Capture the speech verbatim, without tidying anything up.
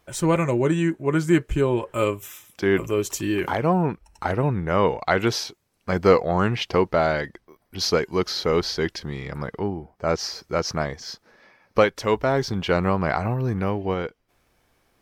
So I don't know. What do you? What is the appeal of, Dude, of those to you? I don't. I don't know. I just like the orange tote bag. Just like looks so sick to me. I'm like, oh, that's that's nice. But tote bags in general, I'm like, I don't really know what